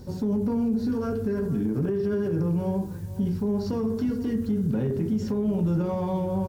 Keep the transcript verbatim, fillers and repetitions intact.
Sont donc sur la terre dure légèrement, ils font sortir ces petites bêtes qui sont dedans.